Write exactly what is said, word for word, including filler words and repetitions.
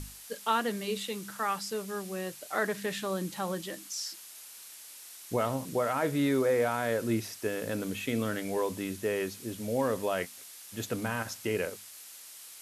The automation crossover with artificial intelligence? Well, what I view A I, at least in the machine learning world these days, is more of like just amassed data.